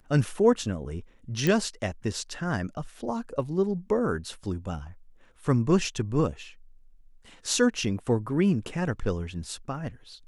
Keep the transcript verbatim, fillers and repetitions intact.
Unfortunately, just at this time, a flock of little birds flew by, from bush to bush, searching for green caterpillars and spiders.